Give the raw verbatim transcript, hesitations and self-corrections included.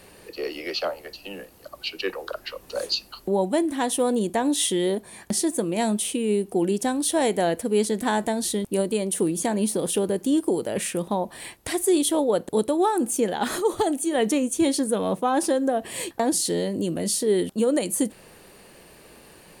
姐一个像一个亲人一样，是这种感受在一起。我问他说你当时是怎么样去鼓励张帅的，特别是他当时有点处于像你所说的低谷的时候，他自己说我我都忘记了忘记了这一切是怎么发生的。当时你们是有哪次